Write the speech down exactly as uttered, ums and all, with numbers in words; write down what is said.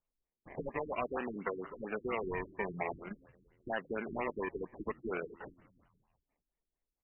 Several other members of the railway family have been elevated to the peerage.